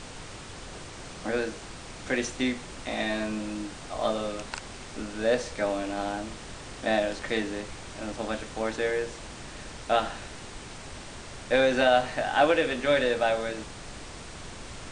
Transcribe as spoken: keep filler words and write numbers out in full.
It was pretty steep, and all of this going on. Man, it was crazy. And a whole bunch of forest areas. Uh, it was, uh, I would have enjoyed it if I was